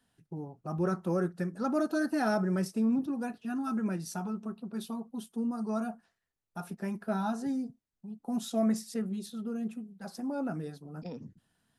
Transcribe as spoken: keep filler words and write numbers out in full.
Tipo, laboratório, que tem, laboratório até abre, mas tem muito lugar que já não abre mais de sábado, porque o pessoal costuma agora a ficar em casa e, e consome esses serviços durante o- a semana mesmo, né? Hum.